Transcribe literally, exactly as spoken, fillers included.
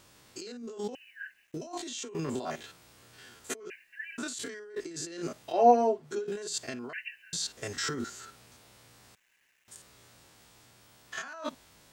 in the Lord. Walk as children of light. For the Spirit is in all goodness and righteousness and truth. How